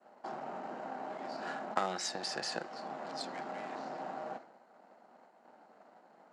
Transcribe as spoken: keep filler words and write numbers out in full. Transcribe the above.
Ah, sì, sì, sì.